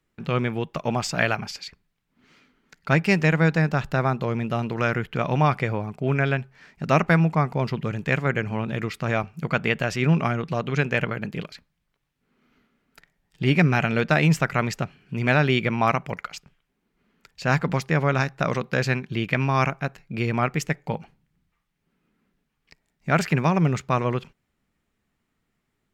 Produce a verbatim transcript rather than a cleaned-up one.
toimivuutta omassa elämässäsi. Kaikkeen terveyteen tähtäävään toimintaan tulee ryhtyä omaa kehoaan kuunnellen ja tarpeen mukaan konsultoiden terveydenhuollon edustajaa, joka tietää sinun ainutlaatuisen terveydentilasi. Liikemäärän löytää Instagramista nimellä Liikemaara podcast. Sähköpostia voi lähettää osoitteeseen liikemaara at gmail piste com. Jarskin valmennuspalvelut